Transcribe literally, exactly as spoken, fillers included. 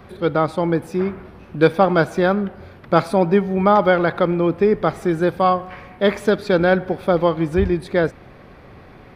dans son métier de pharmacienne, par son dévouement envers la communauté et par ses efforts exceptionnels pour favoriser l'éducation.